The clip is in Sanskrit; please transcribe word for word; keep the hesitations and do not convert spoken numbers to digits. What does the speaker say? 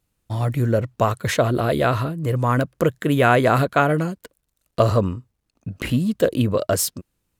माड्युलर्पाकशालायाः निर्माणप्रक्रियायाः कारणात् अहं भीत इव अस्मि।